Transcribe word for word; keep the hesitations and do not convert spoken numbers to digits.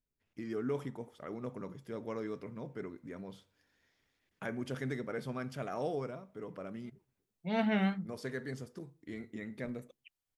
ideológicos, algunos con los que estoy de acuerdo y otros no, pero digamos, hay mucha gente que para eso mancha la obra, pero para mí, Ujú. no sé qué piensas tú y en, y en qué andas.